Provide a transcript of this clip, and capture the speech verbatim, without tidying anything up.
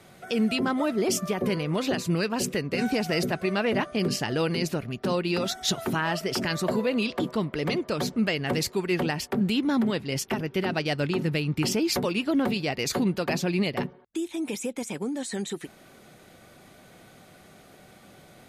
En Dima Muebles ya tenemos las nuevas tendencias de esta primavera en salones, dormitorios, sofás, descanso juvenil y complementos. Ven a descubrirlas. Dima Muebles, carretera Valladolid veintiséis, Polígono Villares, junto gasolinera. Dicen que siete segundos son suficientes.